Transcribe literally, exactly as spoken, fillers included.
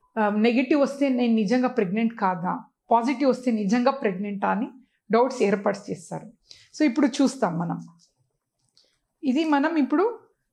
Negative వస్తే నేను నిజంగా ప్రెగ్నెంట్ కాదా, పాజిటివ్ వస్తే నిజంగా ప్రెగ్నెంటా అని డౌట్స్ ఏర్పాటు చేస్తారు. సో ఇప్పుడు చూస్తాం మనం. ఇది మనం ఇప్పుడు